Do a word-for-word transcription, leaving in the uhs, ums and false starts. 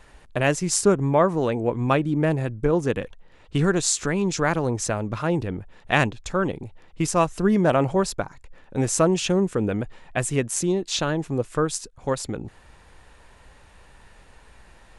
And as he stood marveling what mighty men had builded it, he heard a strange rattling sound behind him, and, turning, he saw three men on horseback, and the sun shone from them as he had seen it shine from the first horseman.